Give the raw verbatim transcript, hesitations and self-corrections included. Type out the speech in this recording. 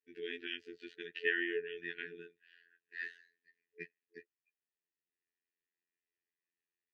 And Dwayne Johnson's just gonna carry you around the island.